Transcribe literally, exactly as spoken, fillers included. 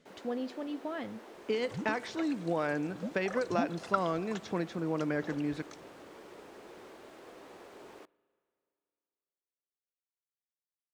twenty twenty-one. It actually won Favorite Latin Song in twenty twenty-one American Music.